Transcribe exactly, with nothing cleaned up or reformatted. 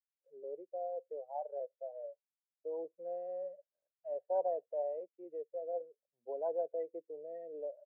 लोहड़ी का त्योहार रहता है, तो उसमें ऐसा रहता है कि जैसे अगर बोला जाता है कि तुम्हें ल